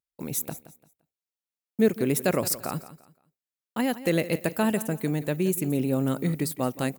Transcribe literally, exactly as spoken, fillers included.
Myrkyllistä roskaa. Ajattele, että kahdeksankymmentäviisi miljoonaa Yhdysvaltain